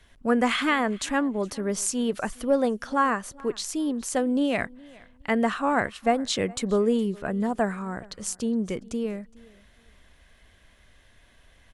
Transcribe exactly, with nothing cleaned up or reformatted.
when the hand trembled to receive a thrilling clasp which seemed so near, and the heart ventured to believe another heart esteemed it dear.